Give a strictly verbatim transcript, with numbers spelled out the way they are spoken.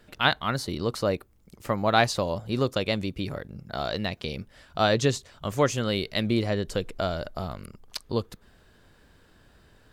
I honestly, it looks like, from what I saw, he looked like M V P Harden uh, in that game. Uh, it just, unfortunately, Embiid had to take, uh, um, looked